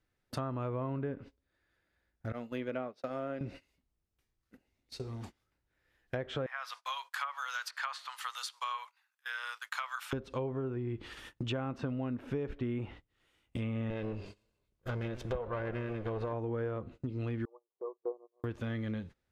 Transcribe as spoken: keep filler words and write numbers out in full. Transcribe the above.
time I've owned it. I don't leave it outside. So actually it has a boat cover that's custom for this boat. Uh, the cover fits over the Johnson one fifty, and I mean it's built right in. It goes all the way up. You can leave your windshield on and everything, and it